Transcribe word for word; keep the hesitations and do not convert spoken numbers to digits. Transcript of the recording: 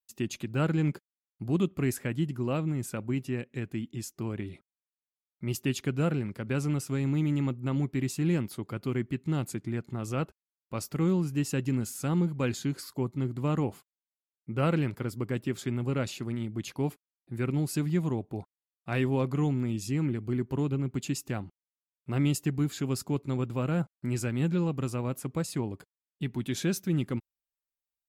местечке Дарлинг будут происходить главные события этой истории. Местечко Дарлинг обязано своим именем одному переселенцу, который пятнадцать лет назад построил здесь один из самых больших скотных дворов. Дарлинг, разбогатевший на выращивании бычков, вернулся в Европу, а его огромные земли были проданы по частям. На месте бывшего скотного двора не замедлил образоваться поселок, и путешественникам